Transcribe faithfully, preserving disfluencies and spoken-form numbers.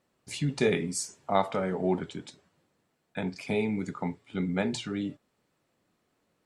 a few days after I ordered it, and came with a complimentary